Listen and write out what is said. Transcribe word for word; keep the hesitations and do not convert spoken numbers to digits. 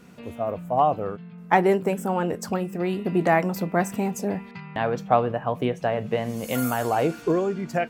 without a father. I didn't think someone at twenty-three could be diagnosed with breast cancer. I was probably the healthiest I had been in my life. Early detection